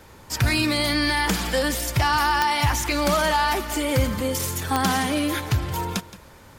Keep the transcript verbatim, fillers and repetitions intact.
Screaming at the sky, asking what I did this time.